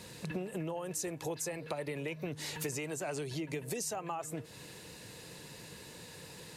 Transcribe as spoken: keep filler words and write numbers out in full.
neunzehn Prozent bei den Linken. Wir sehen es also hier gewissermaßen